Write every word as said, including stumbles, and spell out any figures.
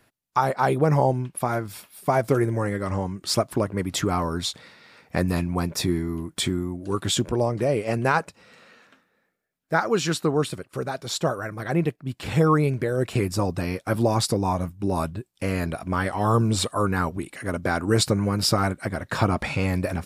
I, I went home five five thirty in the morning. I got home, slept for like maybe two hours, and then went to to work a super long day. And that that was just the worst of it for that to start. Right, I'm like, I need to be carrying barricades all day. I've lost a lot of blood, and my arms are now weak. I got a bad wrist on one side. I got a cut up hand and a